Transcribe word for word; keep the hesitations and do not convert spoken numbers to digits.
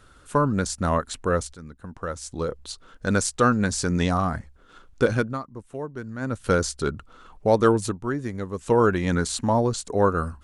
firmness now expressed in the compressed lips, and a sternness in the eye that had not before been manifested, while there was a breathing of authority in his smallest order.